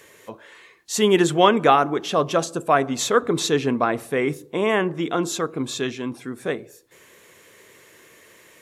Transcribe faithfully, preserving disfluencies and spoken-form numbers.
Seeing it is one God which shall justify the circumcision by faith and the uncircumcision through faith.